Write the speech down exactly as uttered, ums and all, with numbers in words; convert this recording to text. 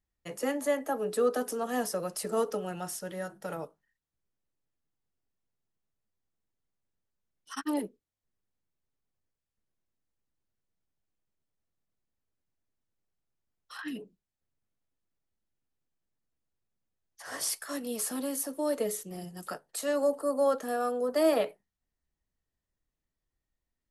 え全然多分上達の速さが違うと思います、それやったら。はい。はい。確かに、それすごいですね。なんか、中国語、台湾語で、